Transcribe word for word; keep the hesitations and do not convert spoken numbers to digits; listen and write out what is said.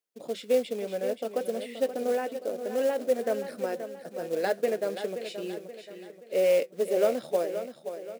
חושבים שמיומנויות רכות זה משהו שאתה נולד איתו, אתה נולד בן אדם נחמד, אתה נולד בן אדם שמקשיב, וזה לא נכון.